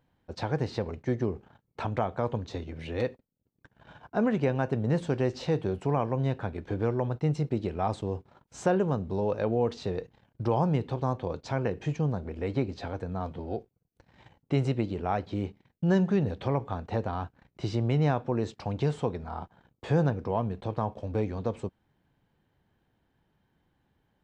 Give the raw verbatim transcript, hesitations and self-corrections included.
작가의 시합을 규규 담자 가동체 유지 아메리카 같은 미네소타 체도 졸라 롬녀하게 별별로만 땡땡비기 라소 살리번 블로 어워드 드라미 톱단토 차례 표준하게 레게기 작가의 나도 땡땡비기 라기 남군의 돌아간 대다 디시 미니아폴리스 총계 속이나 표현하게 드라미 톱단 공배 용답수